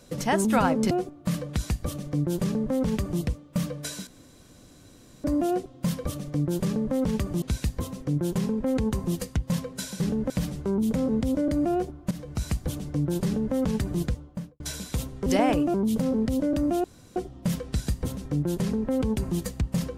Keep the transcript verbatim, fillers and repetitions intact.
Test drive today.